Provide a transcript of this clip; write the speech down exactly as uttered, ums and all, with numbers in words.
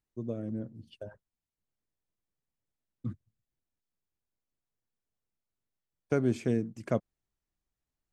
Bu da aynı hikaye. Tabii şey, DiCaprio.